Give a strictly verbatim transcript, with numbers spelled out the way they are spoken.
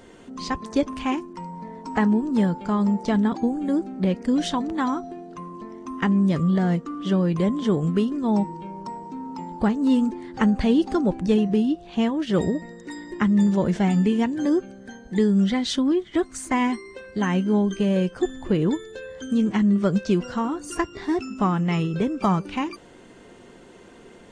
sắp chết khát. Ta muốn nhờ con cho nó uống nước để cứu sống nó. Anh nhận lời rồi đến ruộng bí ngô. Quả nhiên anh thấy có một dây bí héo rũ. Anh vội vàng đi gánh nước. Đường ra suối rất xa, lại gồ ghề khúc khuỷu, nhưng anh vẫn chịu khó xách hết vò này đến vò khác.